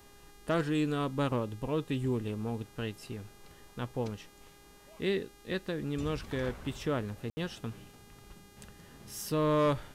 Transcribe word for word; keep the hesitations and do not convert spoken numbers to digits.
Также и наоборот, Брод и Юлия могут прийти на помощь. И это немножко печально, конечно. С